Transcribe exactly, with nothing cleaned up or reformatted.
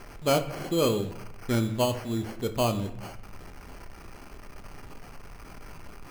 That's so, said Vasily Stepanych.